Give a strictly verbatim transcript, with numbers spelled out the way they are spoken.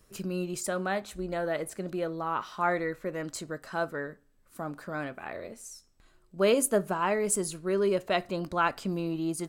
community so much, we know that it's going to be a lot harder for them to recover from coronavirus. Ways the virus is really affecting Black communities